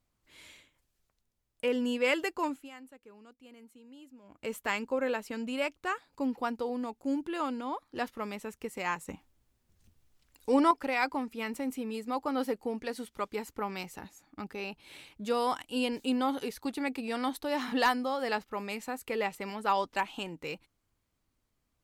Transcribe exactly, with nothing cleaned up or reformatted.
El nivel de confianza que uno tiene en sí mismo está en correlación directa con cuánto uno cumple o no las promesas que se hace. Uno crea confianza en sí mismo cuando se cumple sus propias promesas, ¿ok? Yo, y, y no, escúcheme que yo no estoy hablando de las promesas que le hacemos a otra gente.